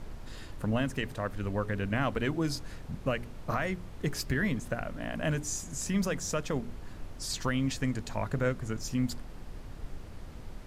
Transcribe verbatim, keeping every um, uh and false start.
from landscape photography to the work I did now. But it was like, I experienced that, man. And it's, it seems like such a strange thing to talk about, because it seems